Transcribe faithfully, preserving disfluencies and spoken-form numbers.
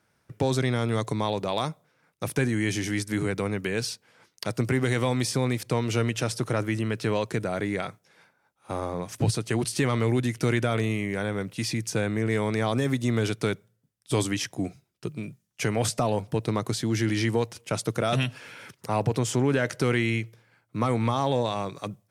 pozri na ňu, ako malo dala. A vtedy ju Ježiš vyzdvihuje do nebies. A ten príbeh je veľmi silný v tom, že my častokrát vidíme tie veľké dary a, a v podstate uctievame ľudí, ktorí dali, ja neviem, tisíce, milióny, ale nevidíme, že to je zo zvyšku. To, čo im ostalo potom, ako si užili život častokrát. Mm. Ale potom sú ľudia, ktorí majú málo a, a